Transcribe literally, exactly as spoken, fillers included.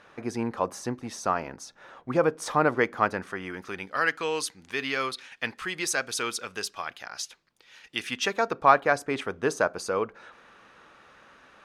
magazine called Simply Science. We have a ton of great content for you, including articles, videos, and previous episodes of this podcast. If you check out the podcast page for this episode,